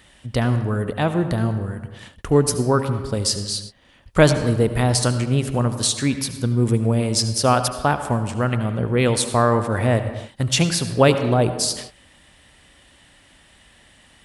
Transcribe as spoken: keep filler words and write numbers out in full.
Downward, ever downward, towards the working places. Presently they passed underneath one of the streets of the moving ways and saw its platforms running on their rails far overhead, and chinks of white lights